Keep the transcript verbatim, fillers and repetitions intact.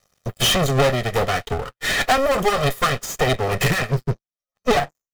She's ready to go back to work. And more importantly, Frank's stable again. Yeah.